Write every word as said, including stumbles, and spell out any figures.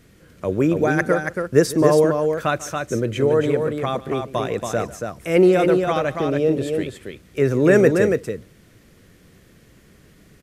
A weed, a weed whacker, whacker, this, this mower, mower cuts, cuts the majority, the majority of the property, of the property by, itself. by itself. Any, Any other product, product in the industry, in the industry is limited, limited